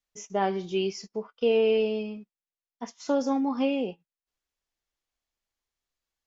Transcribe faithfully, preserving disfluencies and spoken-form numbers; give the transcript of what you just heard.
necessidade disso, porque as pessoas vão morrer.